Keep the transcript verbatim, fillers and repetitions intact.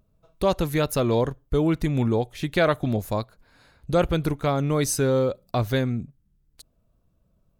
toată viața lor pe ultimul loc și chiar acum o fac, doar pentru ca noi să avem